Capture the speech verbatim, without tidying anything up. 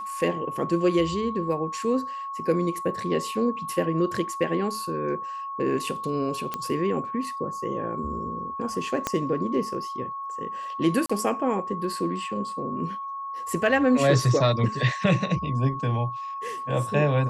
faire, enfin, de voyager, de voir autre chose. C'est comme une expatriation, et puis de faire une autre expérience euh, euh, sur, ton, sur ton C V en plus, quoi. C'est, euh... non, c'est chouette, c'est une bonne idée, ça aussi. Ouais. C'est... Les deux sont sympas, hein, tes deux solutions sont... C'est pas la même ouais, chose. Ouais, c'est quoi. Ça, donc exactement. Et après, ouais,